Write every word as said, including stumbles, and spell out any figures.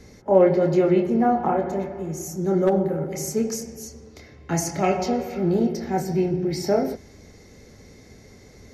Although the original altarpiece no longer exists, a sculpture from it has been preserved.